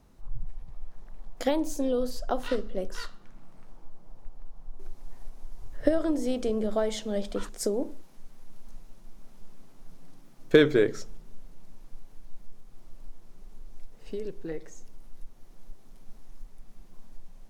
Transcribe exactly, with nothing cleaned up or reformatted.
Grenzenlos auf Füllplex. Hören Sie den Geräuschen richtig zu? Füllplex. Vielplex.